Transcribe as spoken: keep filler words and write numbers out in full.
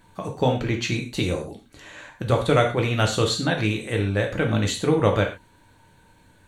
kompliċi tiegħu. Doktor Aquilina sostna li l-Prim Ministru Robert